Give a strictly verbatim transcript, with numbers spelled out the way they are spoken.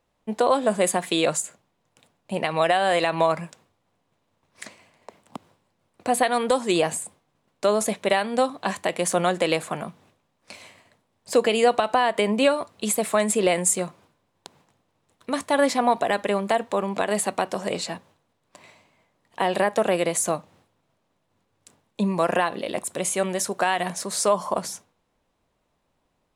en todos los desafíos, enamorada del amor. Pasaron dos días, todos esperando hasta que sonó el teléfono. Su querido papá atendió y se fue en silencio. Más tarde llamó para preguntar por un par de zapatos de ella. Al rato regresó. Imborrable la expresión de su cara, sus ojos.